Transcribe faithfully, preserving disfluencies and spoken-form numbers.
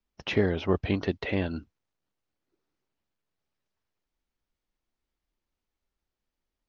The chairs were painted tan.